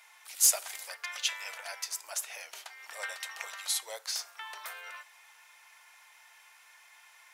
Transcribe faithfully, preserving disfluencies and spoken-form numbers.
It's something that each and every artist must have in order to produce works